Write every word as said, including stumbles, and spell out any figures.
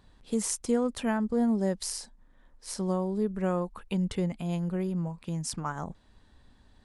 His still trembling lips slowly broke into an angry, mocking smile.